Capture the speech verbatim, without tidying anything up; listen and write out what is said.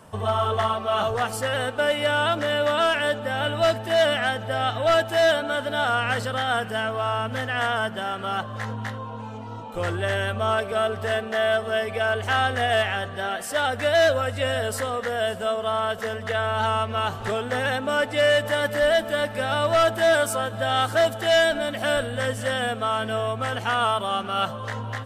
ظلمه واحسب ايامي وعد الوقت عدى وتمثنى عشرة اعوام عدمه كل ما قلت اني ضيق الحال عدى ساق وجه صوب ثورات الجهامه كل ما جيت تتقى وتصدى خفت من حل الزمان ومن حرمه